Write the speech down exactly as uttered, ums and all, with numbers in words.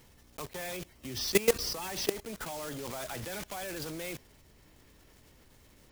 Okay? You see its size, shape, and color. You have identified it as a main